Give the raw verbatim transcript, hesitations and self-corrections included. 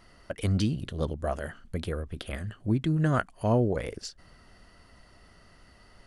But indeed, little brother, Bagheera began, we do not always